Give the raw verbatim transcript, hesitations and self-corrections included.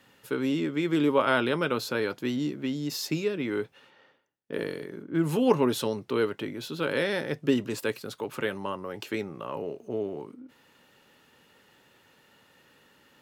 För vi, vi vill ju vara ärliga med det och säga att vi, vi ser ju eh, ur vår horisont och övertygelse så är ett bibliskt äktenskap för en man och en kvinna och, och